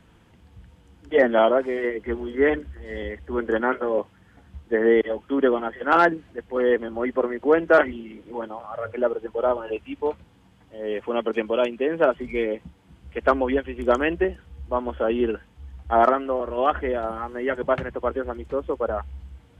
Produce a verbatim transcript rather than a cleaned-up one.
Bien, la verdad que, que muy bien. Eh, estuve entrenando desde octubre con Nacional, después me moví por mi cuenta y, y bueno, arranqué la pretemporada con el equipo. Eh, fue una pretemporada intensa, así que, que estamos bien físicamente. Vamos a ir agarrando rodaje a, a medida que pasen estos partidos amistosos para,